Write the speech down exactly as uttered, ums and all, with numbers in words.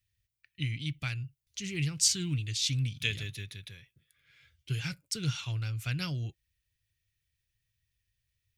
与一般，就是有点像刺入你的心里一样。对对对对对，对他这个好难翻。那我